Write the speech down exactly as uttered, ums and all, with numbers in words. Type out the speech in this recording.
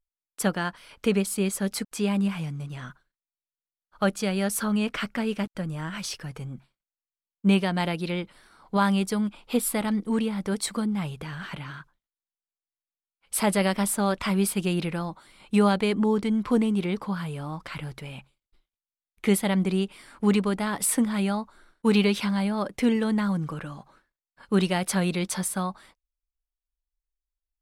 저가 데베스에서 죽지 아니하였느냐? 어찌하여 성에 가까이 갔더냐 하시거든. 내가 말하기를 왕의 종 햇사람 우리아도 죽었나이다 하라. 사자가 가서 다윗에게 이르러 요압의 모든 보낸 일을 고하여 가로되, 그 사람들이 우리보다 승하여 우리를 향하여 들로 나온 고로 우리가 저희를 쳐서